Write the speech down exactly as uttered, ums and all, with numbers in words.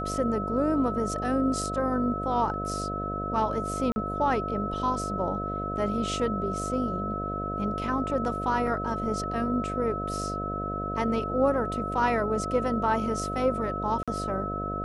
in the gloom of his own stern thoughts, while it seemed quite impossible that he should be seen, encountered the fire of his own troops, and the order to fire was given by his favorite officer,